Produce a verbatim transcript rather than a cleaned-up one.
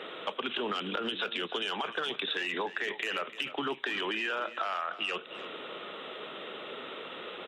por el Tribunal Administrativo de Cundinamarca, en el que se dijo que el artículo que dio vida a, y